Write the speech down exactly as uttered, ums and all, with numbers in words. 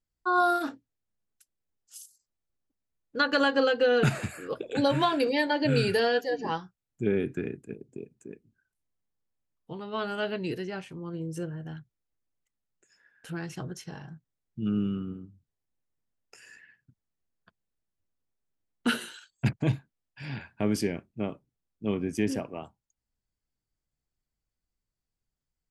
啊，那个那个那个《红楼梦》里面那个女的叫啥？对对对对对，《红楼梦》的那个女的叫什么名字来的？突然想不起来了。嗯，还不行，那那我就揭晓吧。